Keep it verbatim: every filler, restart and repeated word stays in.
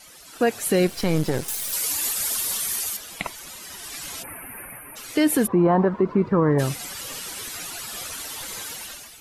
Click Save Changes. This is the end of the tutorial.